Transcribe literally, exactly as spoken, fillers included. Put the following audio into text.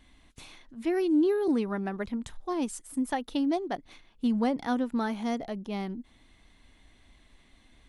Very nearly remembered him twice since I came in, but he went out of my head again.